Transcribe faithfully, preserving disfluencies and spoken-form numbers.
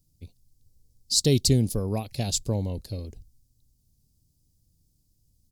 Stay tuned for a Rockcast promo code.